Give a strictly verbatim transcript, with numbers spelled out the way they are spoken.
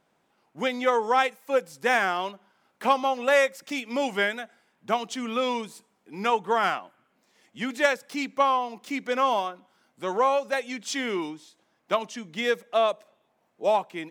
When your right foot's down, come on, legs, keep moving. Don't you lose no ground. You just keep on keeping on. The road that you choose, don't you give up walking